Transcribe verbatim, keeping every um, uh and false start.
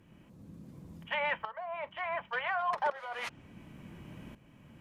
Cheese for me, cheese for you, everybody.